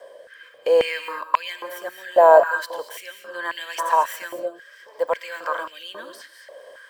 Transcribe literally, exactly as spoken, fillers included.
Eh, hoy anunciamos la construcción de una nueva instalación deportiva en Torremolinos,